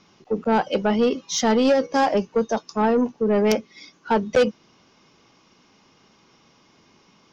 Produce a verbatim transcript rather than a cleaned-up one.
ގާ އެބަހި ޝަރީޢަތާ އެއްގޮތަށް ޤާއިމުކުރެވޭ ޙައްދެއް